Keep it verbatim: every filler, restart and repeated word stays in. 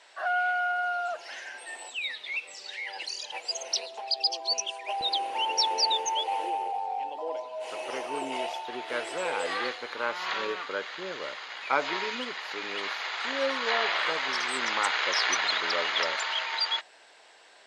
Попрыгунья стрекоза, лето-красное пропела, оглянуться не успела, как зима катит в глаза.